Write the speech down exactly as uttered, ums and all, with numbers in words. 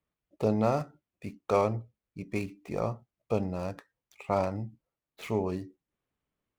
Dyna ddigon i beidio bynnag rhan trwy